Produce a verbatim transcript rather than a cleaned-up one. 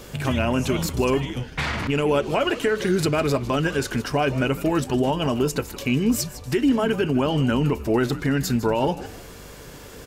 Kong Island to explode. You know what? Why would a character who's about as abundant as contrived metaphors belong on a list of kings? Diddy might have been well known before his appearance in Brawl,